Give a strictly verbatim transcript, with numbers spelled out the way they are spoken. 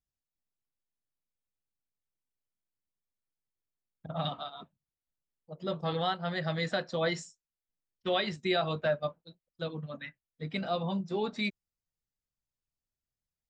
हाँ हाँ, मतलब भगवान हमें हमेशा चॉइस चॉइस दिया होता है, मतलब उन्होंने। लेकिन अब हम जो चीज